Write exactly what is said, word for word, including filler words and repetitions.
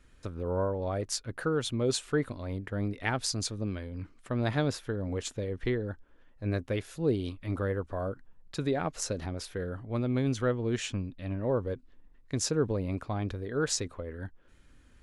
of the auroral lights occurs most frequently during the absence of the moon from the hemisphere in which they appear, and that they flee, in greater part, to the opposite hemisphere when the moon's revolution in an orbit considerably inclined to the Earth's equator